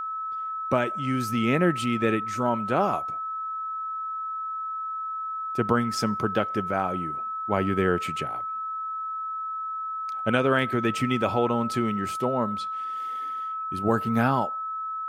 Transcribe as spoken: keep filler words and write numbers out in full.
but use the energy that it drummed up to bring some productive value while you're there at your job. Another anchor that you need to hold on to in your storms is working out.